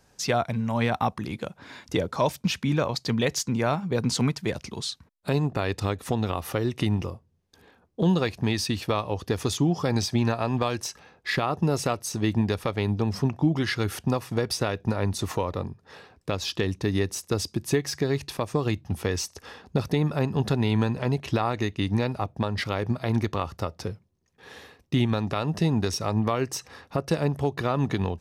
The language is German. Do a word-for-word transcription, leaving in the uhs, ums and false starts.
Jahr ein neuer Ableger. Die erkauften Spieler aus dem letzten Jahr werden somit wertlos. Ein Beitrag von Raphael Gindler. Unrechtmäßig war auch der Versuch eines Wiener Anwalts, Schadenersatz wegen der Verwendung von Google-Schriften auf Webseiten einzufordern. Das stellte jetzt das Bezirksgericht Favoriten fest, nachdem ein Unternehmen eine Klage gegen ein Abmahnschreiben eingebracht hatte. Die Mandantin des Anwalts hatte ein Programm genutzt,